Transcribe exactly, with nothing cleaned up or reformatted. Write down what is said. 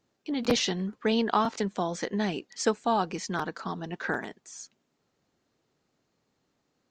In addition, rain often falls at night, so fog is not a common occurrence.